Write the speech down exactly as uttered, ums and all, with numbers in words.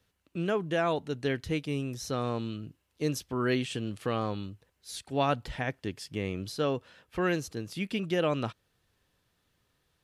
no doubt that they're taking some inspiration from squad tactics games. So, for instance, you can get on the